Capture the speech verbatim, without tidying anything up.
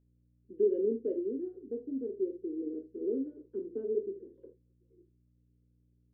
Durant un període va compartir estudi a Barcelona amb Pablo Picasso.